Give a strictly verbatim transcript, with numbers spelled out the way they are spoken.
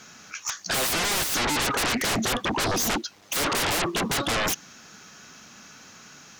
Gaztelera zuri bakarrik aitortuko dizut, eta hor topatu duzu.